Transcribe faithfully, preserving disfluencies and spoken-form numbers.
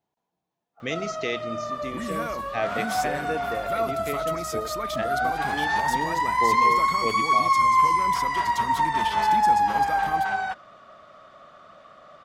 Many state institutions have expanded their education scope and introduced new courses or departments. Programs subject to terms and conditions. Details at Lowe's dot com.